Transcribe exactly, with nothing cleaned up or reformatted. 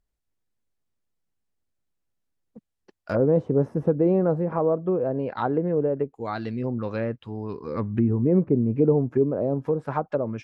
أه ماشي، بس صدقيني نصيحة برضو، يعني علمي ولادك وعلميهم لغات وربيهم، يمكن يجي لهم في يوم من الأيام فرصة حتى لو مش